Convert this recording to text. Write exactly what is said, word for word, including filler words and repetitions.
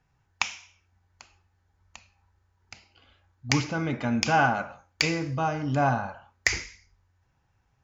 Gústame cantar e bailar.